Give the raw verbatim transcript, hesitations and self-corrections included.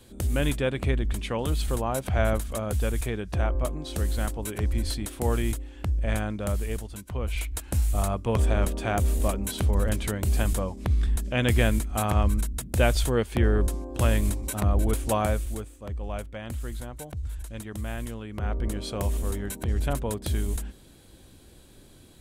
Many dedicated controllers for Live have uh, dedicated tap buttons. For example, the A P C forty and uh, the Ableton Push uh, both have tap buttons for entering tempo. And again, um, that's for if you're playing uh, with Live, with like a live band, for example, and you're manually mapping yourself or your, your tempo to